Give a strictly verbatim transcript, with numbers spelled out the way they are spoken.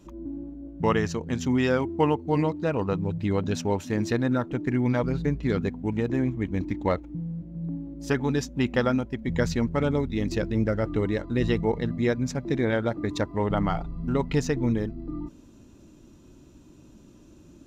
Por eso, en su video Colo Colo aclaró los motivos de su ausencia en el acto tribunal del veintidós de julio de dos mil veinticuatro. Según explica, la notificación para la audiencia de indagatoria le llegó el viernes anterior a la fecha programada, lo que según él